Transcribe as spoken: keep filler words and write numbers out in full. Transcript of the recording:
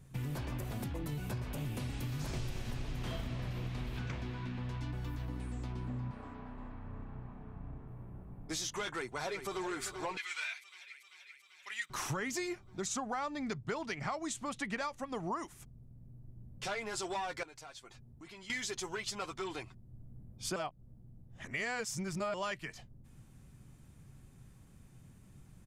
This is Gregory. We're heading for the roof. Rendezvous there. What are you crazy? They're surrounding the building. How are we supposed to get out from the roof? Kane has a wire gun attachment. We can use it to reach another building. So, and yes, and does not like it.